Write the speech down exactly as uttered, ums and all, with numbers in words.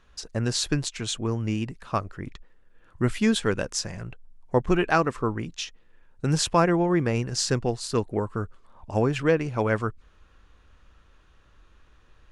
and the spinstress will need concrete. Refuse her that sand, or put it out of her reach, then the spider will remain a simple silk worker, always ready, however,